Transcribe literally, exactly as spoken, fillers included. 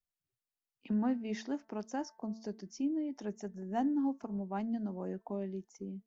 І ми ввійшли в процес конституційного тридцятиденного формування нової коаліції.